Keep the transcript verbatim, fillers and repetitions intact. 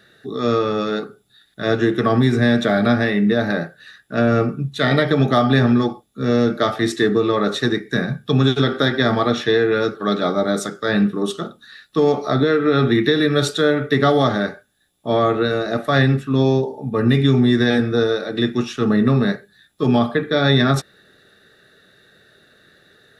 अ, जो इकोनॉमीज हैं, चाइना है, इंडिया है, अ, चाइना के मुकाबले हम लोग अ, काफी स्टेबल और अच्छे दिखते हैं, तो मुझे लगता है कि हमारा शेयर थोड़ा ज्यादा रह सकता है इनफ्लोज का। तो अगर रिटेल इन्वेस्टर टिका हुआ है और एफ आई इनफ्लो बढ़ने की उम्मीद है इन द अगले कुछ महीनों में, तो मार्केट का यहाँ